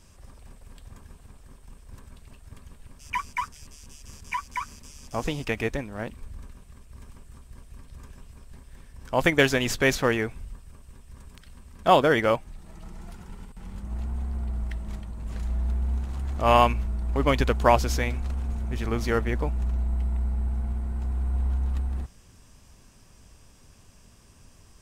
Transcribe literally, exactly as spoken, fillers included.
I don't think he can get in, right? I don't think there's any space for you. Oh, there you go. Um, we're going to the processing. Did you lose your vehicle?